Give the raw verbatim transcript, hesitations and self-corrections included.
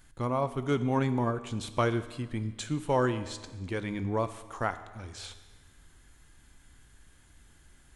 Got off a good morning march in spite of keeping too far east and getting in rough, cracked ice.